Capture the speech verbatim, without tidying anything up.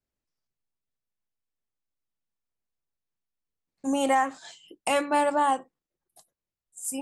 Mira, en verdad,